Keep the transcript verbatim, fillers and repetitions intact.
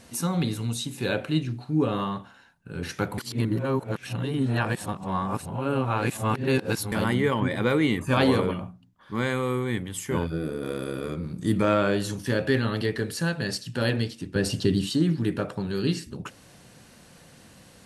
dessin, mais ils ont aussi fait appeler du coup un, euh, je sais pas quand il est là ou il arrive un, un raffineur, arrive un ferrailleur, ouais. Ah bah oui, ferrailleur, euh, voilà. Ouais, ouais, ouais, bien sûr. Euh, et bah ils ont fait appel à un gars comme ça, mais à ce qui paraît le mec était pas assez qualifié, il voulait pas prendre le risque, donc